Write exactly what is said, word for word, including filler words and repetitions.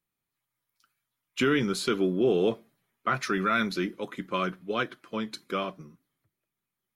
During the Civil War, Battery Ramsay occupied White Point Garden.